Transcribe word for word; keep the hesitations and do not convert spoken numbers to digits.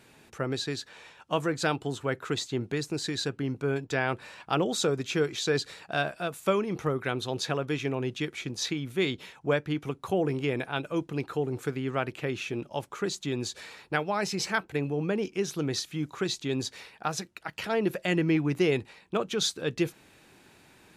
premises. Other examples where Christian businesses have been burnt down. And also the church says uh, uh, phone-in programs on television, on Egyptian T V, where people are calling in and openly calling for the eradication of Christians. Now, why is this happening? Well, many Islamists view Christians as a, a kind of enemy within, not just a different